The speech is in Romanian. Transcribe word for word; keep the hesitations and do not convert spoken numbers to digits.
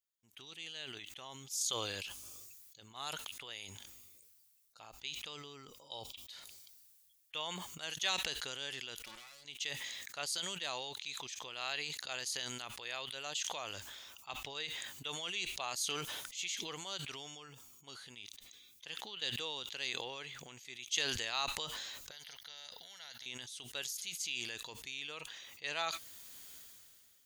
Aventurile lui Tom Sawyer de Mark Twain. Capitolul opt. Tom mergea pe cărări lăturalnice ca să nu dea ochii cu școlarii care se înapoiau de la școală. Apoi domoli pasul și-și urmă drumul mâhnit. Trecu de două-trei ori un firicel de apă, pentru că una din superstițiile copiilor era